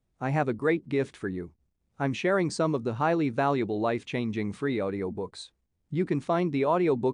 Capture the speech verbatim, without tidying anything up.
I have a great gift for you. I'm sharing some of the highly valuable life-changing free audiobooks. You can find the audiobook